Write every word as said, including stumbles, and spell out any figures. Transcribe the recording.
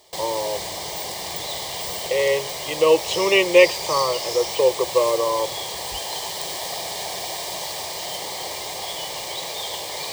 Um, and, you know, tune in next time as I talk about, um,